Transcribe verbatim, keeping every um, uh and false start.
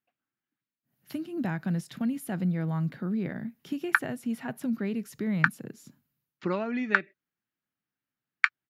Thinking back on his twenty-seven-year-long career, Kike says he's had some great experiences. Probably the